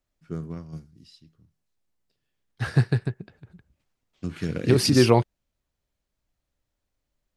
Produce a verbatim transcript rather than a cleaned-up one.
qu'on peut avoir euh, ici, quoi. Donc, euh, Il y a aussi des gens